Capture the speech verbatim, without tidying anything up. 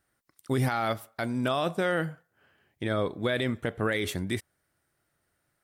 we have another, you know, wedding preparation. This